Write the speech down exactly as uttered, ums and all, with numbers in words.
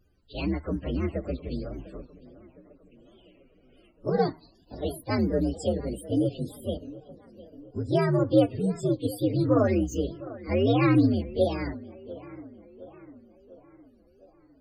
che hanno accompagnato quel trionfo. Ora, restando nel cielo delle stelle fisse, udiamo Beatrice che si rivolge alle anime beate.